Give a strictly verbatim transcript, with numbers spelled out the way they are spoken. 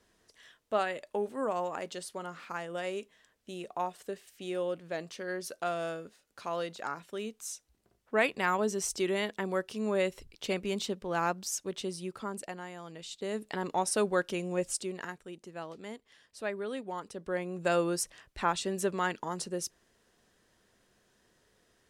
But overall, I just want to highlight the off-the-field ventures of college athletes. Right now, as a student, I'm working with Championship Labs, which is UConn's N I L initiative, and I'm also working with student-athlete development. So I really want to bring those passions of mine onto this